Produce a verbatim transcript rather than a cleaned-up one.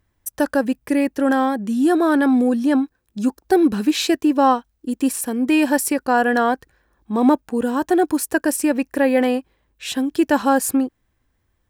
पुस्तकविक्रेतृणा दीयमानं मूल्यं युक्तं भविष्यति वा इति सन्देहस्य कारणात् मम पुरातनपुस्तकस्य विक्रयणे शङ्कितः अस्मि।